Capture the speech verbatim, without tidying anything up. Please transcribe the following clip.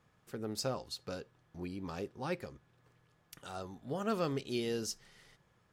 for themselves, but we might like them. Um, one of them is